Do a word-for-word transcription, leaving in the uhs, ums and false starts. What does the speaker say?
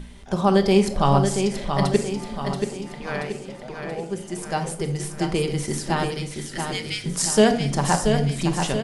The holidays passed, and, be and, be and all was discussed in Mister Davis's family, and certain to happen in the future.